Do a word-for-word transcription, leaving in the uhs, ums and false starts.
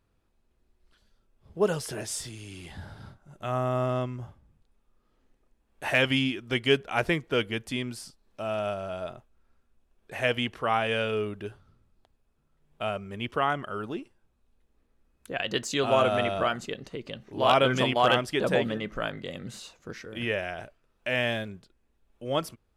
What else did I see? Um, heavy, the good, I think the good teams, uh, heavy prio'd uh, mini prime early. Yeah, I did see a lot uh, of mini primes getting taken. A lot, lot of mini a lot primes of get double taken. Mini prime games for sure. Yeah, and once